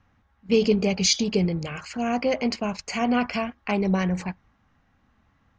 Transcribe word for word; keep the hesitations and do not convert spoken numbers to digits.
Wegen der gestiegenen Nachfrage entwarf Tanaka eine Manufaktur.